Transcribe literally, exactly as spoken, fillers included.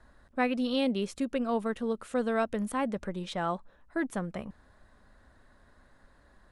Raggedy Andy, stooping over to look further up inside the pretty shell, heard something.